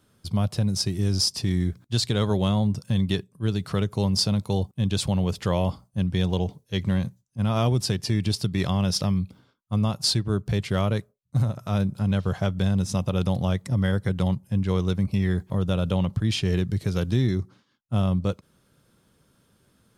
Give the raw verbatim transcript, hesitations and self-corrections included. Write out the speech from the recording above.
My tendency is to just get overwhelmed and get really critical and cynical and just want to withdraw and be a little ignorant. And I would say too, just to be honest, I'm, I'm not super patriotic. I, I never have been. It's not that I don't like America, don't enjoy living here, or that I don't appreciate it, because I do. Um, but